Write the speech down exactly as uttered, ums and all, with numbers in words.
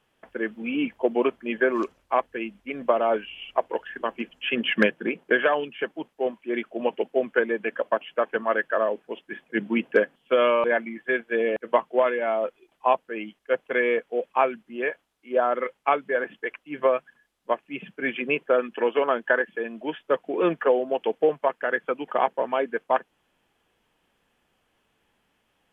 ar trebui coborât nivelul apei din baraj aproximativ cinci metri. Deja au început pompierii cu motopompele de capacitate mare care au fost distribuite să realizeze evacuarea apei către o albie, iar albia respectivă va fi sprijinită într-o zonă în care se îngustă cu încă o motopompă care să ducă apa mai departe